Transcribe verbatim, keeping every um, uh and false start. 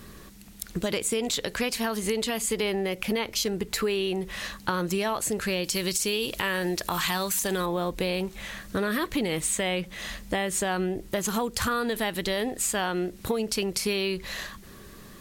But it's in, Creative Health is interested in the connection between um, the arts and creativity and our health and our well-being and our happiness. So there's um, there's a whole ton of evidence um, pointing to